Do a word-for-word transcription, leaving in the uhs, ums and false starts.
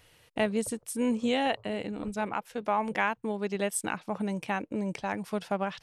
Äh, wir sitzen hier, äh, in unserem Apfelbaumgarten, wo wir die letzten acht Wochen in Kärnten in Klagenfurt verbracht